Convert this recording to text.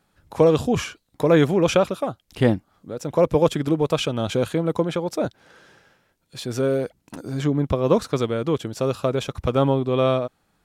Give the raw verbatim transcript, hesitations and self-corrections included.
כל הרכוש, כל היבוא לא שייך לך. כן. בעצם כל הפירות שגדלו באותה שנה שייכים לכל מי שרוצה. שזה איזשהו מין פרדוקס כזה ביהדות, שמצד אחד יש הקפדה מאוד גדולה